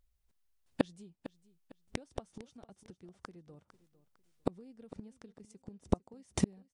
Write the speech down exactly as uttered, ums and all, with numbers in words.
«Жди». Пес послушно отступил в коридор. Выиграв несколько секунд спокойствия,